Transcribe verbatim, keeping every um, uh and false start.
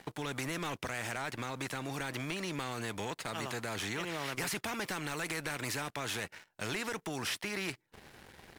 Pole by nemal prehrať, mal by tam uhrať minimálne bod, aby ano, teda žil. Ja si pamätám na legendárny zápas, že Liverpool štyri,